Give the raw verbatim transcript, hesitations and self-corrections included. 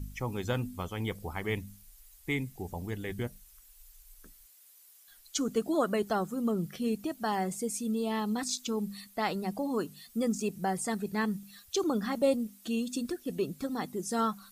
cho người dân và doanh nghiệp của hai bên. Tin của phóng viên Lê Tuyết. Chủ tịch Quốc hội bày tỏ vui mừng khi tiếp bà Cecilia Malmström tại nhà Quốc hội nhân dịp bà sang Việt Nam, chúc mừng hai bên ký chính thức Hiệp định Thương mại Tự do